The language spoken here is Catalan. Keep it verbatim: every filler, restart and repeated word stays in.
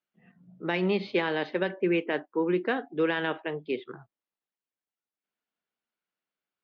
Va iniciar la seva activitat pública durant el franquisme.